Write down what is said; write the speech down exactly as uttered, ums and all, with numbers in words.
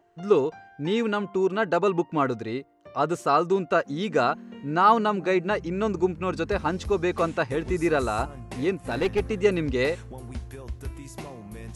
ಮೊದ್ಲು ನೀವ್ ನಮ್ ಟೂರ್ನ ಡಬಲ್ ಬುಕ್ ಮಾಡುದ್ರಿ, ಅದ್ ಸಾಲ್ದೂಂತ ಈಗ ನಾವ್ ನಮ್ ಗೈಡ್ನ ಇನ್ನೊಂದ್ ಗುಂಪ್ನೋರ್ ಜೊತೆ ಹಂಚ್ಕೋಬೇಕು ಅಂತ ಹೇಳ್ತಿದೀರಲ, ಏನ್ ತಲೆ ಕೆಟ್ಟಿದ್ಯಾ ನಿಮ್ಗೆ?